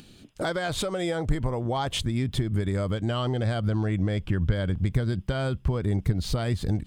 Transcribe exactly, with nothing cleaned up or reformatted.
I've asked so many young people to watch the YouTube video of it. Now I'm going to have them read Make Your Bed because it does put in concise and